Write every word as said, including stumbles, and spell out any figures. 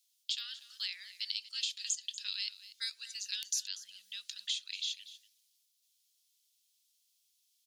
John Clare, an English peasant poet, wrote with his own spelling and no punctuation.